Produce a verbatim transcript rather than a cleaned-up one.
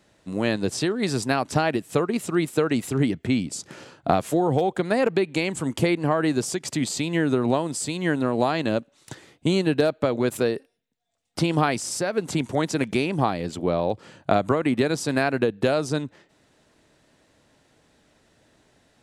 win. The series is now tied at thirty-three thirty-three apiece. Uh, for Holcomb, they had a big game from Caden Hardy, the six two senior, their lone senior in their lineup. He ended up uh, with a team-high seventeen points and a game-high as well. Uh, Brody Dennison added a dozen.